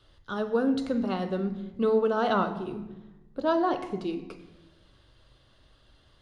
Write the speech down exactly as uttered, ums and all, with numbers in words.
I won't compare them, nor will I argue, but I like the Duke.